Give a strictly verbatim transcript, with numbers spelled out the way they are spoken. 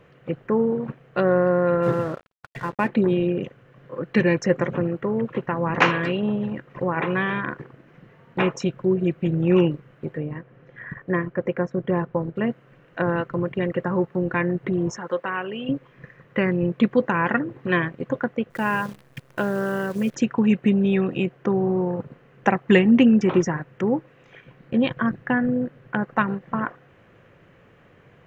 itu eh, apa di derajat tertentu kita warnai warna Nejiku Hibinu gitu ya. Nah, ketika sudah komplit, eh, kemudian kita hubungkan di satu tali dan diputar. Nah, itu ketika eh, Nejiku Hibinu itu terblending jadi satu, ini akan eh, tampak